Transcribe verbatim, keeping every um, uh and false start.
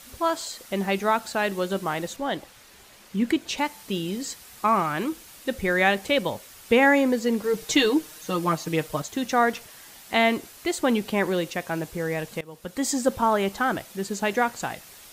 plus and hydroxide was a minus one. You could check these on the periodic table. Barium is in group two, so it wants to be a plus two charge. And this one you can't really check on the periodic table, but this is a polyatomic. This is hydroxide.